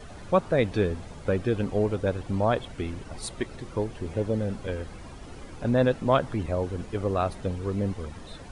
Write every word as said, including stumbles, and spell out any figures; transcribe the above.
What they did, they did in order that it might be a spectacle to heaven and earth, and that it might be held in everlasting remembrance.